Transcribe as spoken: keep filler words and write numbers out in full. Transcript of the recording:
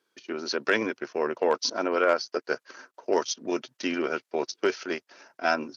as I said, bringing it before the courts, and I would ask that the courts would deal with it both swiftly and